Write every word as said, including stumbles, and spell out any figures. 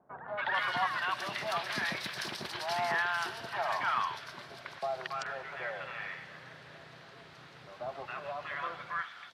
That will clear out the first.